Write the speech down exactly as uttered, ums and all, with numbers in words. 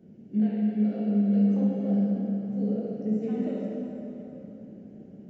like uh, like comfort food ah is because